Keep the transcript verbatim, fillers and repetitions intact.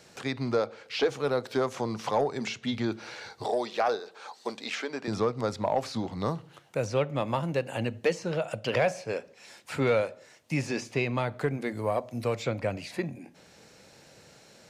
tretender Chefredakteur von Frau im Spiegel Royal. Und ich finde, den sollten wir jetzt mal aufsuchen, ne? Das sollten wir machen, denn eine bessere Adresse für dieses Thema können wir überhaupt in Deutschland gar nicht finden.